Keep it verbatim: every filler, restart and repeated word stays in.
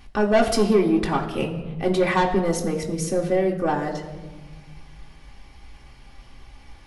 I love to hear you talking, and your happiness makes me so very glad.